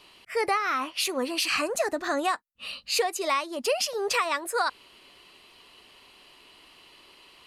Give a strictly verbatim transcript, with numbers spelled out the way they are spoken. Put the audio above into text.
赫德尔是我认识很久的朋友，说起来也真是阴差阳错。